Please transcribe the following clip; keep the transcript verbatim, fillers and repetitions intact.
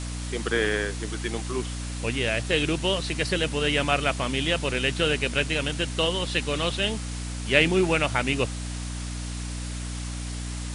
siempre, siempre tiene un plus. Oye, a este grupo sí que se le puede llamar la familia por el hecho de que prácticamente todos se conocen y hay muy buenos amigos.